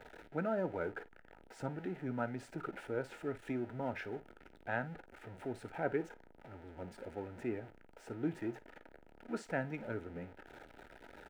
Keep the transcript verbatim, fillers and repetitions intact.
When I awoke, somebody whom I mistook at first for a field marshal, and, from force of habit, I was once a volunteer, saluted, was standing over me.